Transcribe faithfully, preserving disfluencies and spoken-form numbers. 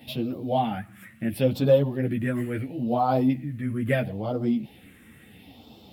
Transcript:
why. And so today we're going to be dealing with why do we gather? Why do we